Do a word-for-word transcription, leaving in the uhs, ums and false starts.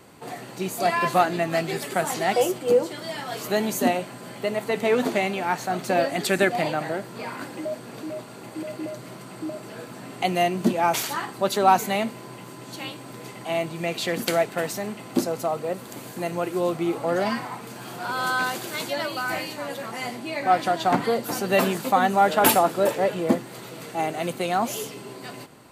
deselect the button and then just press next. Thank you. So then you say, then if they pay with PIN, you ask them to enter their PIN number. And then you ask, what's your last name? Chain. And you make sure it's the right person, so it's all good. And then what you will be ordering? Uh, can I get a large hot chocolate? Large hot chocolate. So then you find large hot chocolate right here. And anything else?